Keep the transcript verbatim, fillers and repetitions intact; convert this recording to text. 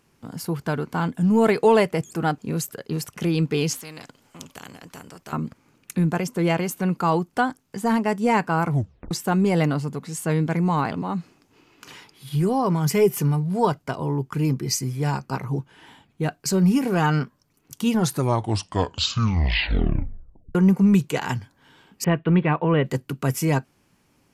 suhtaudutaan nuori oletettuna just, just Greenpeacein tämän, tämän tota, ympäristöjärjestön kautta. Sähän käyt jääkarhussa mielenosoituksessa ympäri maailmaa. Joo, mä oon seitsemän vuotta ollut Greenpeacein jääkarhu ja se on hirveän kiinnostavaa, koska se on niin kuin mikään. Sä et ole mikään oletettu, paitsi jää